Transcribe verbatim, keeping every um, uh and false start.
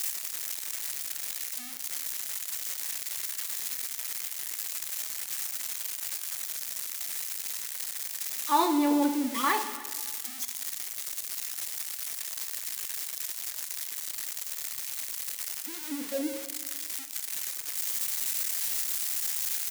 Ồ, nhiều người tìm thấy.